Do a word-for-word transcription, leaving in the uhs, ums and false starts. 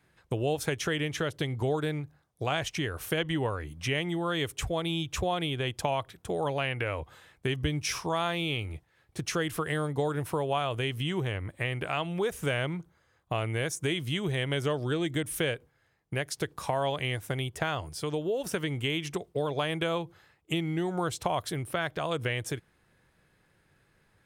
The Wolves had trade interest in Gordon last year, February. January of twenty twenty, they talked to Orlando. They've been trying to trade for Aaron Gordon for a while. They view him, and I'm with them on this, they view him as a really good fit next to Karl Anthony Towns. So the Wolves have engaged Orlando in numerous talks. In fact, I'll advance it.